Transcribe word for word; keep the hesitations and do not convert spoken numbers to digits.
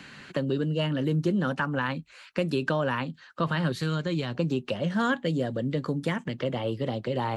Từng bị bệnh gan là liêm chính nội tâm lại. Các anh chị coi lại, có phải hồi xưa tới giờ các anh chị kể hết, tới giờ bệnh trên khung chat này kể đầy, kể đầy, kể đầy.